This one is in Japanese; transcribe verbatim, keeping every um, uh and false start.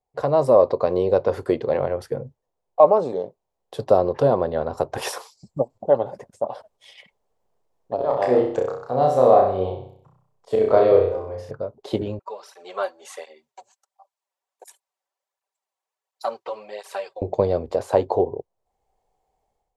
金沢とか新潟、福井とかにもありますけどね。あ、マジでちょっとあの、富山にはなかったけど。富山だってさ。福井とか金沢に中華料理のお店が、キリンコースにまんにせんえん。広東名菜香港ヤムチャ最高炉。